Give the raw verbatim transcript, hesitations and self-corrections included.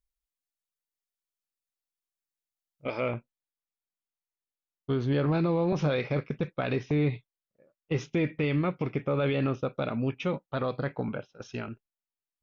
Ajá. Pues mi hermano, vamos a dejar qué te parece este tema porque todavía nos da para mucho, para otra conversación.